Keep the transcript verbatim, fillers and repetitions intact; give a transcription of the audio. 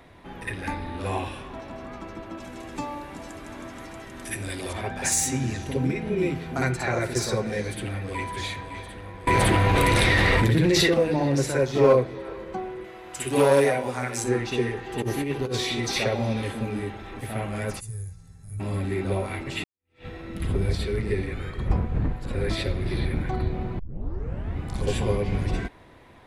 إلى الله إن الله بصیر. تو میدونی من طرف حساب نمیتونم محیط بشم. میدونی چرا امام سجاد تو دعای ابو حمزه که توفیق داشتید شبان میخوندید میفرماید مالی لا ابکی، خدا چرا گریه نکن، خدا شب گریه نکن، خوشحال نکن.